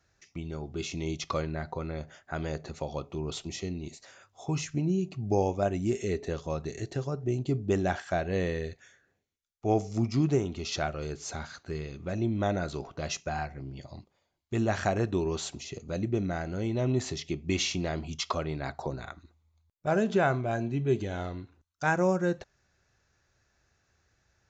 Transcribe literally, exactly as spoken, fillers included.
بینه و بشینه هیچ کاری نکنه همه اتفاقات درست میشه نیست. خوشبینی یک باور، یه اعتقاده، اعتقاد به اینکه بالاخره با وجود اینکه شرایط سخته ولی من از عهده‌اش برمیام، بالاخره درست میشه، ولی به معنای اینم نیستش که بشینم هیچ کاری نکنم. برای جمع‌بندی بگم قراره